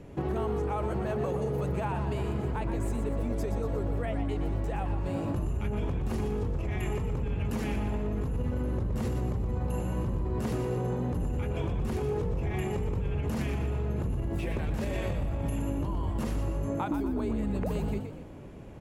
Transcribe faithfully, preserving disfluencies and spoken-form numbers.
Comes, I remember who forgot me. I can see the future, you'll regret if you doubt me. I know you can't let it I know you can't let it Can I live? Uh, I've been waiting to make it.